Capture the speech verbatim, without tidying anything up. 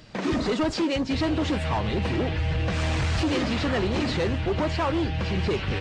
谁说七年级生都是草莓族？七年级生的林依晨活泼俏丽，亲切可爱。